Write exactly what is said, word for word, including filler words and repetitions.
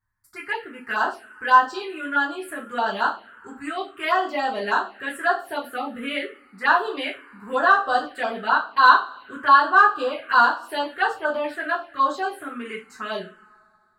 जिमनास्टिकक विकास प्राचीन यूनानी सब द्वारा उपयोग कयल जाय वाला कसरत सबसँ भेल जाहिमे घोड़ा पर चढ़बा आ उतारबा के आ सर्कस प्रदर्शनक कौशल सम्मिलित छल।